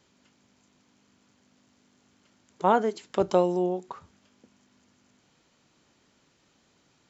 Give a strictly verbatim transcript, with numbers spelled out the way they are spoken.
падать в потолок